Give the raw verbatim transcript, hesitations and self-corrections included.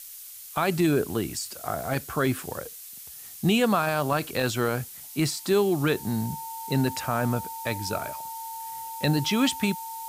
I do at least. I, I pray for it. Nehemiah, like Ezra, is still written in the time of exile. And the Jewish people